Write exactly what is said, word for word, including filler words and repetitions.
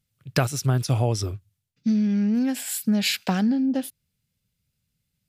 das ist mein Zuhause? Das ist eine spannende